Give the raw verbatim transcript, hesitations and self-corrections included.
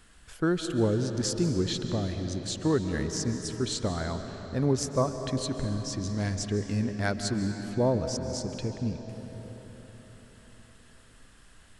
First was distinguished by his extraordinary sense for style, and was thought to surpass his master in absolute flawlessness of technique.